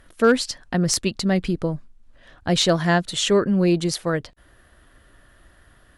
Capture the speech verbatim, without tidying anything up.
First, I must speak to my people. I shall have to shorten wages for it.